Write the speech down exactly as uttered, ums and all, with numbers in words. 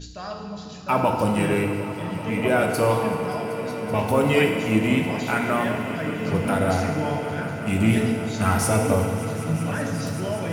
agbakọnyere iri atọ gbakọnye iri anọ pụtara iri na asatọ.